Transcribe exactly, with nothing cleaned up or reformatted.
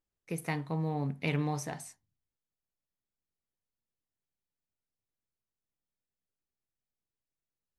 que están como hermosas.